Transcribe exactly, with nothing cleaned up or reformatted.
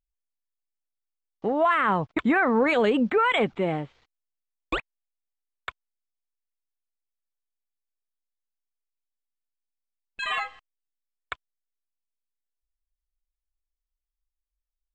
Wow, you're really good at this.